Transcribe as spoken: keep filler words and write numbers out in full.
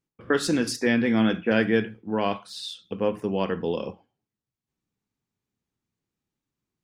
A person is standing on a jagged rocks above the water below.